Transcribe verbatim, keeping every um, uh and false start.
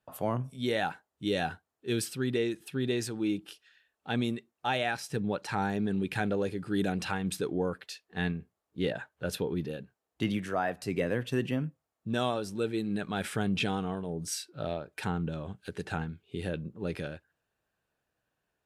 for him? Yeah, yeah. It was three days, three days a week. I mean, I asked him what time, and we kind of like agreed on times that worked. And yeah, that's what we did. Did you drive together to the gym? No, I was living at my friend John Arnold's uh, condo at the time. He had like a